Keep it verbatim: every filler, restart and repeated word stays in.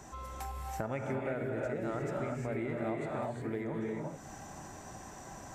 செம க்யூட்டாக இருந்துச்சு. ஆன் ஸ்க்ரீன் மாதிரியே ஆஃப் ஸ்க்ரீன்லேயும்